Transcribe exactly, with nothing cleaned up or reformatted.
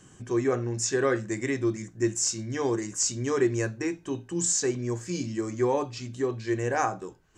Io annunzierò il decreto di, del Signore, il Signore mi ha detto tu sei mio figlio, io oggi ti ho generato.